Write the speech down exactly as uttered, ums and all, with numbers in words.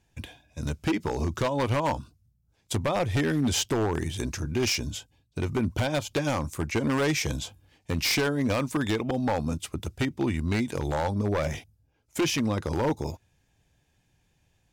and the people who call it home. It's about hearing the stories and traditions that have been passed down for generations and sharing unforgettable moments with the people you meet along the way. Fishing like a local